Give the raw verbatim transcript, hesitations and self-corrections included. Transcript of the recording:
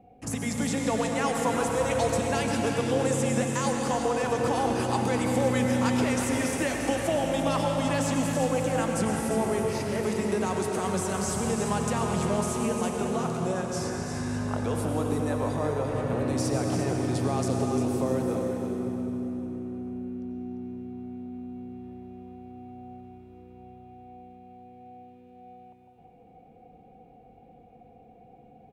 See these vision going out from us, let it all tonight. Let the morning see the outcome, whatever come. I'm ready for it, I can't see a step before me. My homie, that's euphoric, and I'm due for it. Everything that I was promising, I'm swinging in my doubt, but you won't see it like the Loch Ness. I go for what they never heard of, and when they say I can't, we just rise up a little further.